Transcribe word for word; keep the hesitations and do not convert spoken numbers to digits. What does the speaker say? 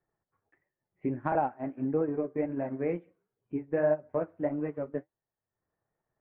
Sinhala, an Indo-European language, is the first language of the